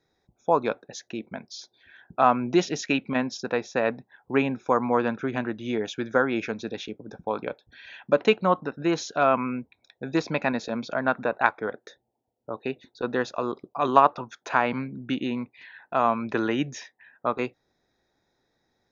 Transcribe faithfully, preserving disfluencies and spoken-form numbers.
Folliot escapements. Um, these escapements that I said reigned for more than three hundred years with variations in the shape of the Folliot. But take note that this, um, these mechanisms are not that accurate. Okay, so there's a, a lot of time being um, delayed. Okay,